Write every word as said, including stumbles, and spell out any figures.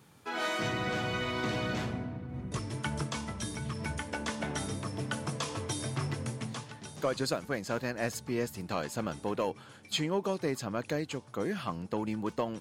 各位早晨，歡迎收聽 S B S 電台新聞報道。全澳各地尋日繼續舉行悼念活動，